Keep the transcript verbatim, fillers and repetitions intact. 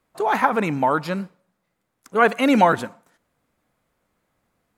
Do I have any margin? Do I have any margin?